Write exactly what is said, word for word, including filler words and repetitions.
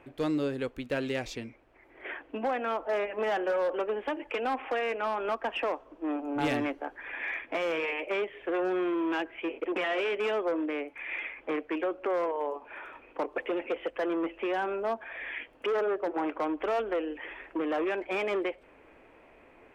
actuando desde el hospital de Allen? Bueno, eh, mira, lo, lo que se sabe es que no fue, no no cayó una avioneta. Eh, es un accidente aéreo donde el piloto, por cuestiones que se están investigando, pierde como el control del, del avión en el destino.